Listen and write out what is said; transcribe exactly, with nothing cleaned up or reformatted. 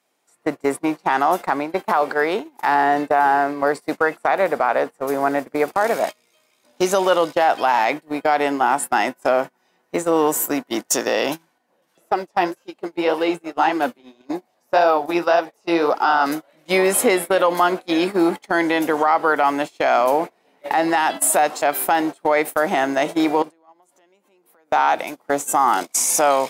the Disney Channel coming to Calgary, and um, we're super excited about it, so we wanted to be a part of it. He's a little jet lagged. We got in last night, so he's a little sleepy today. Sometimes he can be a lazy lima bean, so we love to um, use his little monkey who turned into Robert on the show, and that's such a fun toy for him that he will do almost anything for that and croissants. So